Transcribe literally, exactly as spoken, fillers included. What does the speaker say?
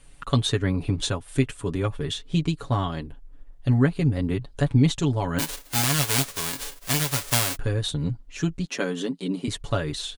Considering himself fit for the office, he declined, and recommended that Mister Lawrence, a man of influence and of a fine person, should be chosen in his place.